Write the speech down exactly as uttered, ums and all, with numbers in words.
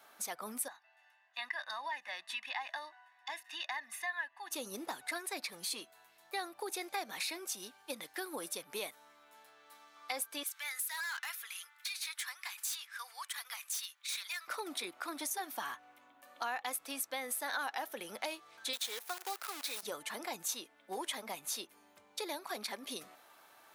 下工作，两个额外的 G P I O S T M 三十二 固件引导装载程序，让固件代码升级变得更为简便。S T S P A N 三十二 F 零 支持传感器和无传感器矢量控制控制算法，而 S T S P A N 三十二 F 零 A 支持风波控制有传感器、无传感器。这两款产品